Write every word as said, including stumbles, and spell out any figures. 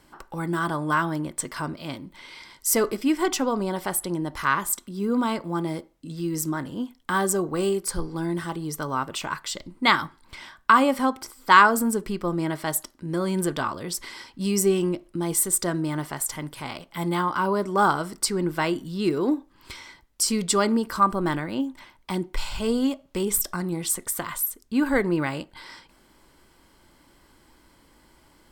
or not allowing it to come in. So if you've had trouble manifesting in the past, you might want to use money as a way to learn how to use the law of attraction. Now, I have helped thousands of people manifest millions of dollars using my system Manifest ten K. And now I would love to invite you to join me complimentary and pay based on your success. You heard me right.